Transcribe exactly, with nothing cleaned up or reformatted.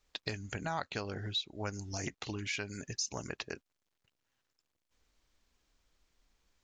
in binoculars when light pollution is limited.